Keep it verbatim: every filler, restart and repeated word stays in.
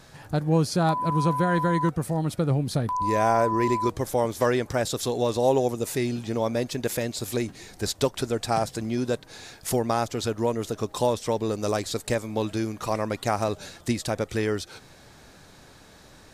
It was uh, it was a very, very good performance by the home side. Yeah, really good performance, very impressive. So it was all over the field. You know, I mentioned defensively, they stuck to their task and knew that Four Masters had runners that could cause trouble in the likes of Kevin Muldoon, Conor McCahill, these type of players.